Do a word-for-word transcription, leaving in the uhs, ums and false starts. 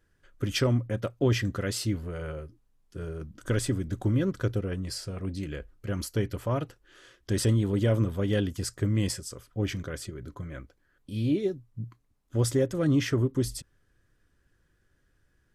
Причем это очень красивое, красивый документ, который они соорудили, прям state of art. То есть они его явно ваяли несколько месяцев. Очень красивый документ. И после этого они еще выпустили